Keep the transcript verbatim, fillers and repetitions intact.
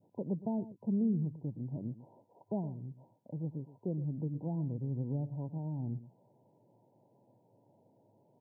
that the bite to me had given him stung as if his skin had been grounded with a red-hot iron.